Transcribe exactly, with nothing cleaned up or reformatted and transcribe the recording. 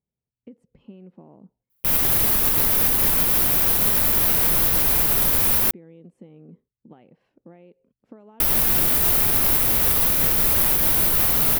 It's painful experiencing life, right? For a lot of